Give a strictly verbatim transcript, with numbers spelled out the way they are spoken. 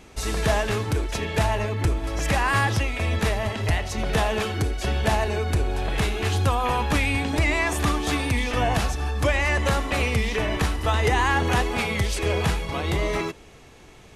Тебя люблю, тебя люблю, скажи мне, я тебя люблю, тебя люблю. И что бы ни случилось в этом мире, твоя прописка в моей